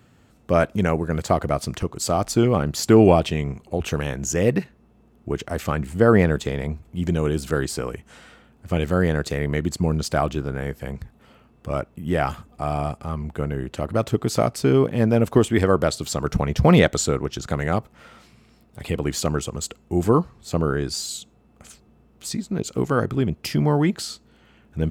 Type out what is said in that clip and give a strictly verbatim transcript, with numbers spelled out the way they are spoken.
But, you know, we're going to talk about some tokusatsu. I'm still watching Ultraman Z, which I find very entertaining, even though it is very silly. I find it very entertaining. Maybe it's more nostalgia than anything. But, yeah, uh, I'm going to talk about tokusatsu. And then, of course, we have our Best of Summer twenty twenty episode, which is coming up. I can't believe summer's almost over. Summer is... Season is over, I believe, in two more weeks. And then